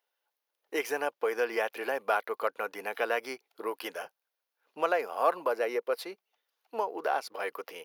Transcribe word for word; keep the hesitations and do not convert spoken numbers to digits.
एकजना पैदल यात्रीलाई बाटो कट्न दिनका लागि रोकिँदा मलाई हर्न बजाइएपछि म उदास भएको थिएँ।